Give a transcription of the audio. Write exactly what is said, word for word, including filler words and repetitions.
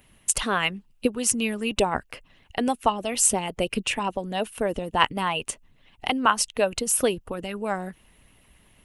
This time it was nearly dark, and the father said they could travel no further that night, and must go to sleep where they were.